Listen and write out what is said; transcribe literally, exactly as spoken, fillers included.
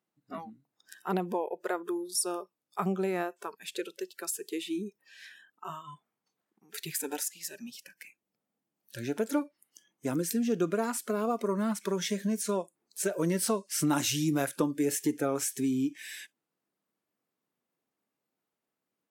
No. Mm. A nebo opravdu z Anglie, tam ještě doteďka se těží a v těch severských zemích taky. Takže Petro, já myslím, že dobrá zpráva pro nás, pro všechny, co se o něco snažíme v tom pěstitelství,